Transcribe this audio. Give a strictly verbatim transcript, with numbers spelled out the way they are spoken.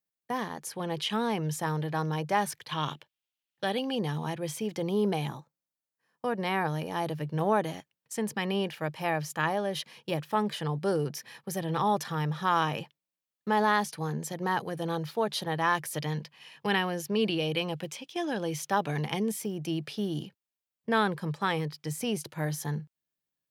That's when a chime sounded on my desktop, letting me know I'd received an email. Ordinarily, I'd have ignored it, since my need for a pair of stylish yet functional boots was at an all-time high. My last ones had met with an unfortunate accident when I was mediating a particularly stubborn N C D P, non-compliant deceased person.